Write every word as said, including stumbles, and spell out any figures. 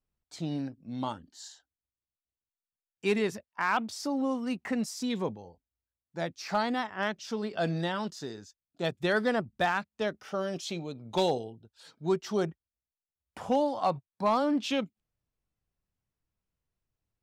eighteen months. It is absolutely conceivable that China actually announces that they're going to back their currency with gold, which would pull a bunch of